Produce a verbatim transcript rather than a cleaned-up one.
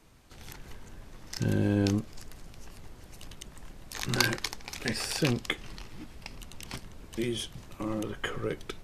Um, now, I think these are the correct